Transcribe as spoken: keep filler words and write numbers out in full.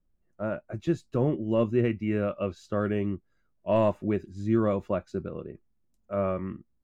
Uh, I just don't love the idea of starting off with zero flexibility. Um,